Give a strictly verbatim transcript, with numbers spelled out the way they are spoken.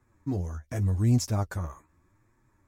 More at marines dot com.